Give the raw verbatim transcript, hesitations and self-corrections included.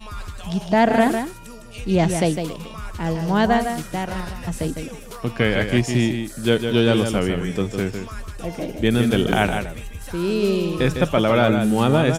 guitarra y aceite. Almohada, guitarra, aceite. Ok, aquí sí, yo, yo ya lo sabía, entonces okay. Vienen del árabe. Sí. Esta palabra almohada es